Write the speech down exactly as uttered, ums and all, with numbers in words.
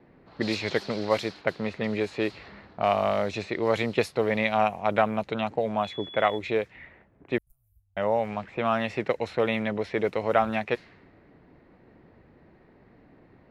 Když řeknu uvařit, tak myslím, že si, uh, že si uvařím těstoviny a, a dám na to nějakou omáčku, která už je připravená. Jo, maximálně si to osolím nebo si do toho dám nějaké